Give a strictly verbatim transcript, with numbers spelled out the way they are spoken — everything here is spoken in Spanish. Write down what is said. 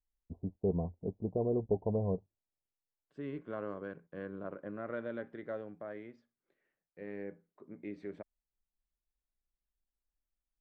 el sistema. Explícamelo un poco mejor. Sí, claro, a ver, en, la- en una red eléctrica de un país, eh, y si